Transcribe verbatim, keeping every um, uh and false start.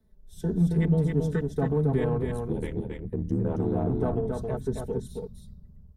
Certain tables restrict doubling down and splitting, and do not allow doubles after splits.